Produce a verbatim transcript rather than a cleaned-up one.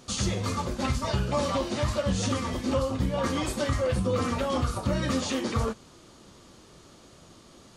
Shit, no, don't take that shit. No, the newspapers going on, spreading the shit.